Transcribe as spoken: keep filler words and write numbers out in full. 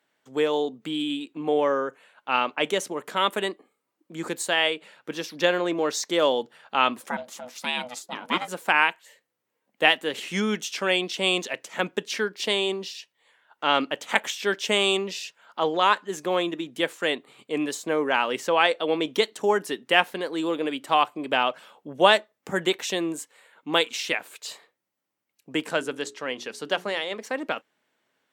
will be more, um, I guess, more confident, you could say, but just generally more skilled. Um, that is a fact. That's a huge terrain change, a temperature change, um, a texture change. A lot is going to be different in the snow rally. So I, when we get towards it, definitely we're going to be talking about what predictions might shift because of this terrain shift. So definitely I am excited about it.